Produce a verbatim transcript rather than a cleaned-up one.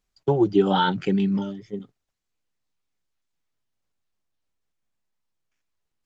Studio anche, mi immagino.